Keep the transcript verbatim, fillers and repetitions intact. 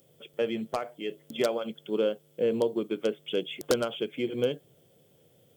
pewien pakiet działań, które mogłyby wesprzeć te nasze firmy.